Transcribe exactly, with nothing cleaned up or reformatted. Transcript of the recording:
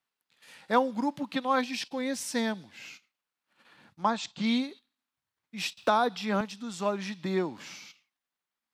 É um grupo que nós desconhecemos, mas que está diante dos olhos de Deus.